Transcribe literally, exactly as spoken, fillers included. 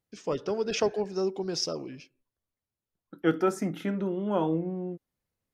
Se fode. Então eu vou deixar o convidado começar hoje. Eu tô sentindo um a um